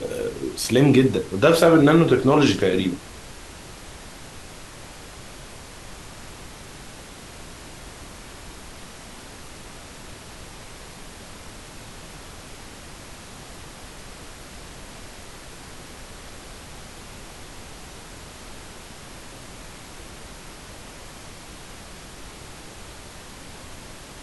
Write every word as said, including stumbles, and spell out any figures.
سليم جدا، وده بسبب النانو تكنولوجي تقريبا.